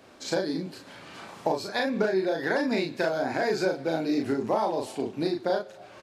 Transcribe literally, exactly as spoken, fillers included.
szerint az emberileg reménytelen helyzetben lévő választott népet